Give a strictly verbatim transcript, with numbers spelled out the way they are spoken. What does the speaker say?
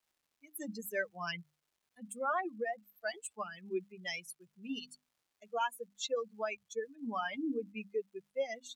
It's a dessert wine. A dry red French wine would be nice with meat. A glass of chilled white German wine would be good with fish.